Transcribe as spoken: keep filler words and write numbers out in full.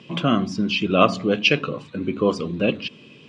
time since she last read Chekhov, and because of that